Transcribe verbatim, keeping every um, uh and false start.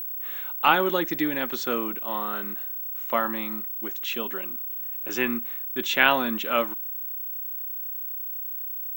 I would like to do an episode on farming with children, as in the challenge of